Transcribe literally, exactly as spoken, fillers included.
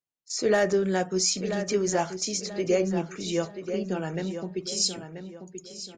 Cela donne la possibilité aux artistes de gagner plusieurs prix dans la même compétition.